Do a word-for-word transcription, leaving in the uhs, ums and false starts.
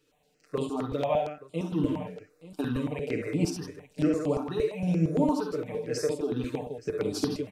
Los guardaba en tu nombre, el nombre que me diste, y los guardé, y ninguno se perdió, excepto el hijo se pereció,